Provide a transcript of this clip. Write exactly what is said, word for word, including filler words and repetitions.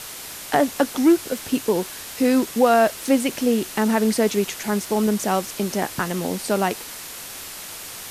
a, a group of people who were physically um, having surgery to transform themselves into animals. So like